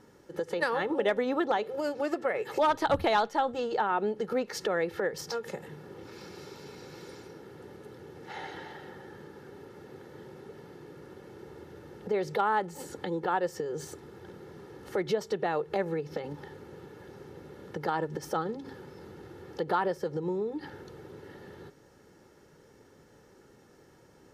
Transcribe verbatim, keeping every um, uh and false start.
at the same no, time, whatever you would like. With, with a break. Well, I'll t okay, I'll tell the, um, the Greek story first. Okay. There's gods and goddesses for just about everything. The god of the sun, the goddess of the moon,